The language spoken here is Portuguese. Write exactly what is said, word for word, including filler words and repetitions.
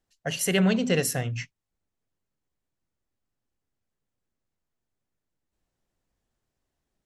Acho que seria muito interessante.